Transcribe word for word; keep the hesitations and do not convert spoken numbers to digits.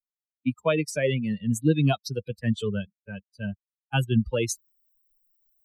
be quite exciting and, and is living up to the potential that, that uh, has been placed.